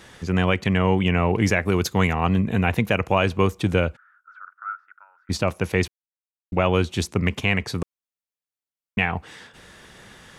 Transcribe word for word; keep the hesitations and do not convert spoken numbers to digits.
and they like to know, you know, exactly what's going on. And, and I think that applies both to the, the sort of privacy policy stuff that Facebook, as well as just the mechanics of the now.